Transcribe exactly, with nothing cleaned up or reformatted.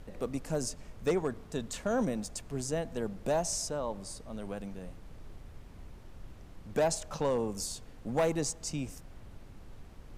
but because they were determined to present their best selves on their wedding day. Best clothes, whitest teeth,